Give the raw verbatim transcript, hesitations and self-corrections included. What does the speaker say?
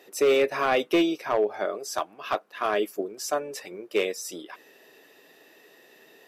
借貸機構響審核貸款申請嘅時候